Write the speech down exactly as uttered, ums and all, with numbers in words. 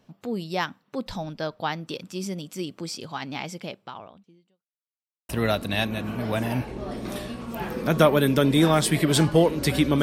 不一样不同的观点，即使你自己不喜欢，你还是可以包容。 Threw it out the net and it went in. I thought when in Dundee last week it was important to keep momentum